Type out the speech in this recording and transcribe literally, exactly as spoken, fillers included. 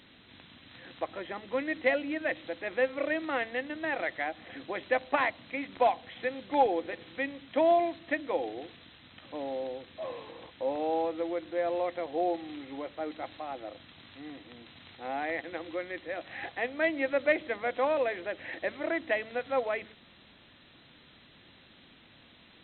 Because I'm going to tell you this, that if every man in America was to pack his box and go that's been told to go, oh, oh, there would be a lot of homes without a father. Mm-hmm. Aye, and I'm going to tell. And mind you, the best of it all is that every time that the wife